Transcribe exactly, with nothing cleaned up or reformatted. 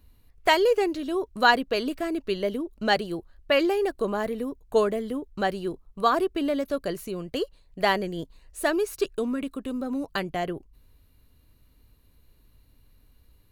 తల్లిదండ్రులు, వారి పెళ్లికాని పిల్లలు మరియు పెళ్లైన కుమారులు, కోడళ్ళు మరియు వారి పిల్లలతో కలిసి ఉంటే దానిని సమిష్టి ఉమ్మడి కుటుంబము అంటారు.